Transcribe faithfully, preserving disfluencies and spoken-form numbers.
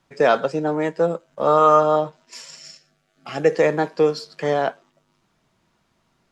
itu apa sih namanya tuh? Uh, ada tuh enak tuh kayak